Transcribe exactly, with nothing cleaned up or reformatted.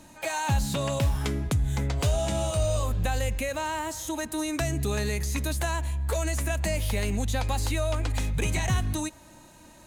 Caso. Oh, dale que va, sube tu invento, el éxito está con estrategia y mucha pasión. Brillará tu